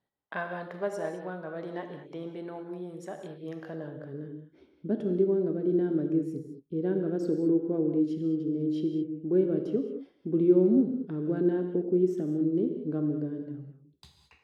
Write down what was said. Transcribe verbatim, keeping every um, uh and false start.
Abantu bazaalibwa nga balina eddembe n'obuyinza ebyenkanankana. Batondebwa nga balina amagezi era nga basobola okwawula ekirungi n'ekibi. Bwe batyo buli omu agwana okuyisa munne nga muganda we.